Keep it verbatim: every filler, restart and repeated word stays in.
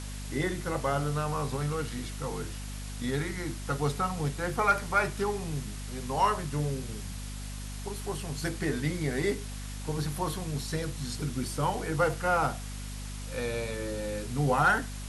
Ele trabalha na Amazon em logística hoje. E ele está gostando muito. Ele fala que vai ter um enorme de um, como se fosse um Zeppelin aí, como se fosse um centro de distribuição. Ele vai ficar é, no ar